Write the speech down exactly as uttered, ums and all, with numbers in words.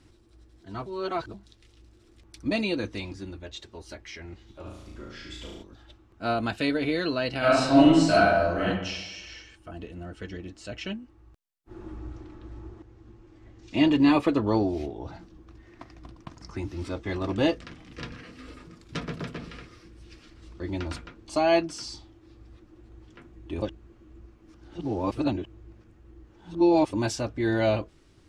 And many other things in the vegetable section of the grocery store. Uh, my favorite here, Lighthouse Home Style Ranch. Find it in the refrigerated section. And now for the roll. Clean things up here a little bit. Bring in the sides. Do it. Mess up your uh,